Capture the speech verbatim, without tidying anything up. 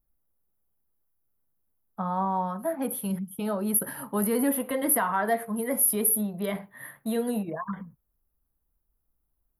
哦，那还挺挺有意思。我觉得就是跟着小孩儿再重新再学习一遍英语啊。